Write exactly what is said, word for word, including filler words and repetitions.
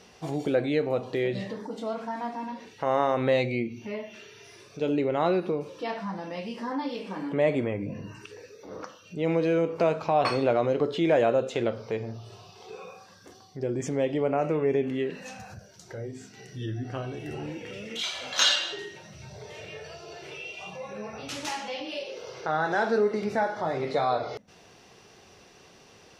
भूख लगी है बहुत तेज। तो कुछ और खाना खाना। हाँ मैगी। फिर जल्दी बना दे। तो क्या खाना? मैगी खाना? ये खाना? Maggi Maggi. ये मुझे उतना खास नहीं लगा, मेरे को चीला ज़्यादा अच्छे लगते हैं। जल्दी से मैगी बना दो मेरे लिए। गाइस ये भी खा लेंगे। हाँ ना, तो रोटी के साथ खाएंगे चार।